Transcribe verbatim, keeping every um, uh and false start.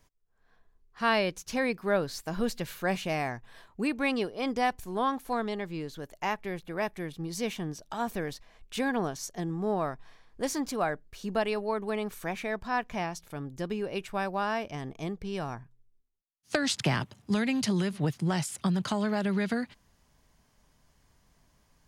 Hi, it's Terry Gross, the host of Fresh Air. We bring you in-depth, long-form interviews with actors, directors, musicians, authors, journalists, and more. Listen to our Peabody Award-winning Fresh Air podcast from W H Y Y and N P R. Thirst Gap, learning to live with less on the Colorado River.